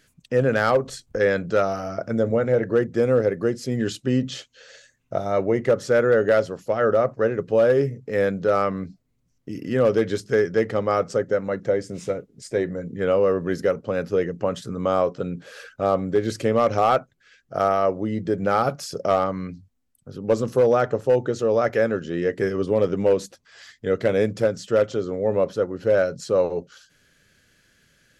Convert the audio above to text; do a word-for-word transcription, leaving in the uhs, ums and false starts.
in and out, and uh, and then went and had a great dinner, had a great senior speech. Uh, wake up Saturday, our guys were fired up, ready to play, and um, you know they just they they come out. It's like that Mike Tyson set, statement. You know, everybody's got a plan until they get punched in the mouth, and um, they just came out hot. Uh, we did not. Um, it wasn't for a lack of focus or a lack of energy. It, it was one of the most, you know, kind of intense stretches and warm ups that we've had. So.